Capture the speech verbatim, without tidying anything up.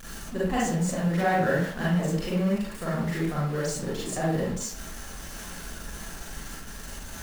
The peasants and the driver unhesitatingly confirmed Tree Farm Grosswich's evidence.